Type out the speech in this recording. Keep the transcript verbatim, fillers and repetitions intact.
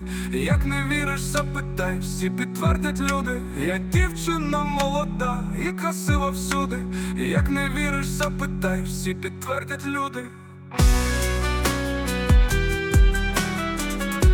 Як не віриш, запитай, всі підтвердять люди. Я дівчина молода і красива всюди. Як не віриш, запитай, всі підтвердять люди.